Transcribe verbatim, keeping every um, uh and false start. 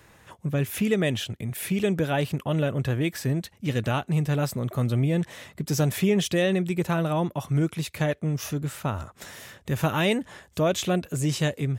Und weil viele Menschen in vielen Bereichen online unterwegs sind, ihre Daten hinterlassen und konsumieren, gibt es an vielen Stellen im digitalen Raum auch Möglichkeiten für Gefahr. Der Verein Deutschland sicher im